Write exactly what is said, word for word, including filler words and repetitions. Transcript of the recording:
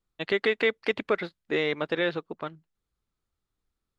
¿Qué, qué, qué, qué tipo de res- de materiales ocupan?